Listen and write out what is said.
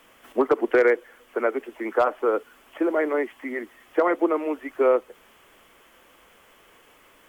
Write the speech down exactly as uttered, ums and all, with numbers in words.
multă putere să ne aduceți în casă cele mai noi știri, cea mai bună muzică,